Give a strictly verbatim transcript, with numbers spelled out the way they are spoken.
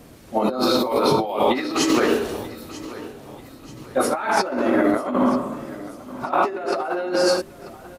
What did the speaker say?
Und das ist Gottes Wort. Jesus spricht. Er fragt seinen Jünger, habt ihr das alles